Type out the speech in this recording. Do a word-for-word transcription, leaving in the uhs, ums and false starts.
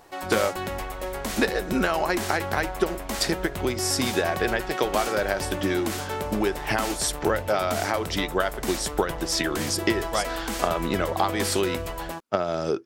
Uh, no, I, I, I don't typically see that, and I think a lot of that has to do with how spread, uh, how geographically spread the series is. Right. Um, you know, obviously, uh,